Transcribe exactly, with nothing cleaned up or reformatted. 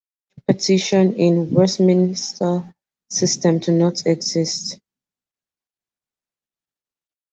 A petition in Westminster system to not exist.